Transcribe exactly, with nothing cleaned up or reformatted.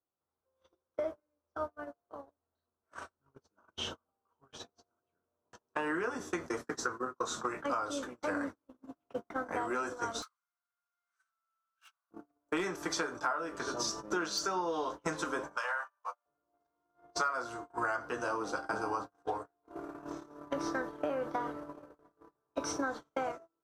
It's all my fault. No, it's not, Sean. Of course it's not your fault. I really think they fixed the vertical screen, uh, screen tearing. I really think so. They didn't fix it entirely because it's there's still hints of it there, but it's not as rampant as, as it was before. It's not fair, Dad. It's not fair.